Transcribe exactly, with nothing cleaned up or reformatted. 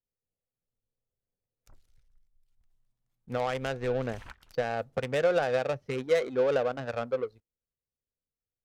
No, hay más de una. O sea, primero la agarras ella y luego la van agarrando los hijos.